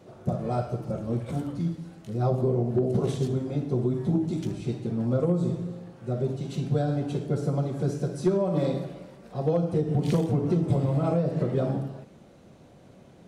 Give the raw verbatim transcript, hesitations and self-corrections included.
parlato per noi tutti e auguro un buon proseguimento a voi tutti che siete numerosi. Da venticinque anni c'è questa manifestazione, a volte purtroppo il tempo non ha retto, abbiamo